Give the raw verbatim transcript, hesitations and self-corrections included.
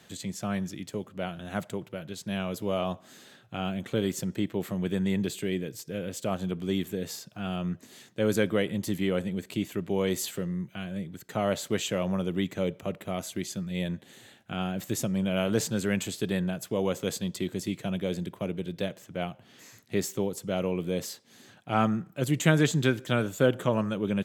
Interesting signs that you talked about and have talked about just now as well. Uh, and clearly some people from within the industry that's uh, starting to believe this. Um, there was a great interview, I think, with Keith Rabois from, I think, with Kara Swisher on one of the Recode podcasts recently. And uh, if there's something that our listeners are interested in, that's well worth listening to, because he kind of goes into quite a bit of depth about his thoughts about all of this. Um, as we transition to kind of the third column that we're going to